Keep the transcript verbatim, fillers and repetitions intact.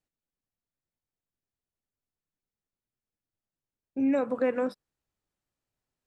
No, porque no,